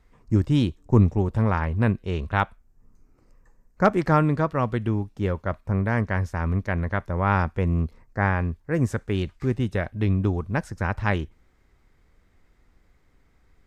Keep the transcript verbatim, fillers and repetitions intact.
อยู่ที่คุณครูทั้งหลายนั่นเองครับครับอีกคราวนึงครับเราไปดูเกี่ยวกับทางด้านการศึกษาเหมือนกันนะครับแต่ว่าเป็นการเร่งสปีดเพื่อที่จะดึงดูดนักศึกษาไทย